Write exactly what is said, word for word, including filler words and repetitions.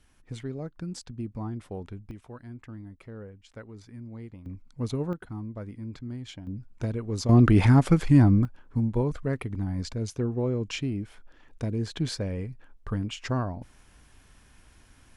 His reluctance to be blindfolded before entering a carriage that was in waiting was overcome by the intimation that it was on behalf of him whom both recognized as their royal chief, that is to say, Prince Charles.